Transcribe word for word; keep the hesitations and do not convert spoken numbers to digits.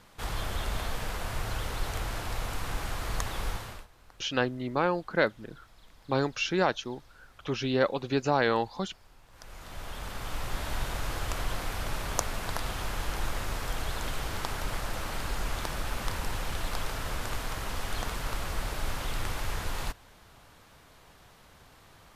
Przynajmniej mają krewnych, mają przyjaciół, którzy je odwiedzają, choć